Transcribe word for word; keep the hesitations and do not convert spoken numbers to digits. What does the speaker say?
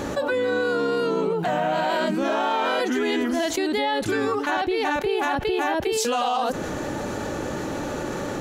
Blue and the dreams that you dare to. Happy, happy, happy, happy slot.